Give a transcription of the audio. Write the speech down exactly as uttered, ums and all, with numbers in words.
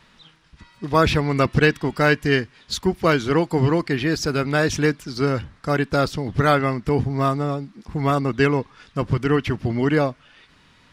vašemu napredku, kajti skupaj z roko v roke že sedemnajst let z Karitasom upravljam to humano, humano delo na področju Pomurja.